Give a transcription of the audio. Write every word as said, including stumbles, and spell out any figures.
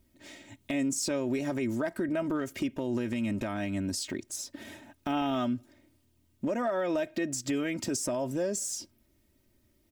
And so we have a record number of people living and dying in the streets. Um, what are our electeds doing to solve this?